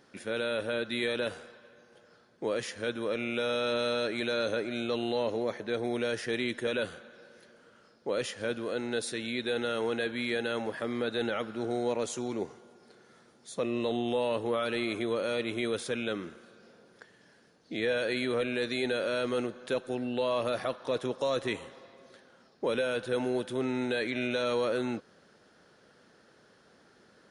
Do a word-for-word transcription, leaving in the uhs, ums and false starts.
فلا هادي له، وأشهد أن لا إله إلا الله وحده لا شريك له، وأشهد أن سيدنا ونبينا محمدًا عبده ورسوله صلى الله عليه وآله وسلم. يا أيها الذين آمنوا اتقوا الله حق تقاته ولا تموتن إلا وأنتم